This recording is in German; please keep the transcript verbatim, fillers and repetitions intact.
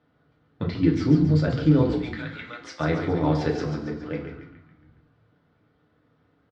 Und hierzu muss ein Keynote-Speaker immer zwei Voraussetzungen mitbringen.